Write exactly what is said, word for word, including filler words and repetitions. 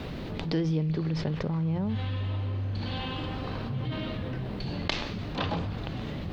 Deuxième double salto arrière.